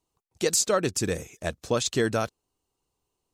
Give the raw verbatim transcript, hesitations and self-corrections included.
Get started today at plushcare dot com.